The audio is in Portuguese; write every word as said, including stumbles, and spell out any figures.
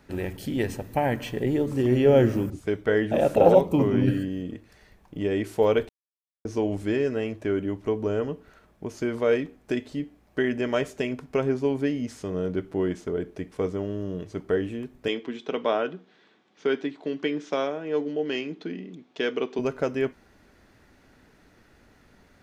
ler aqui essa parte, aí eu, aí eu ajudo. Você perde aí o foco tudo, e, né? e aí fora que resolver, né, em teoria, o problema, você vai ter que perder mais tempo para resolver isso, né? Depois você vai ter que fazer um... Você perde tempo de trabalho, você vai ter que compensar em algum momento e quebra toda a cadeia.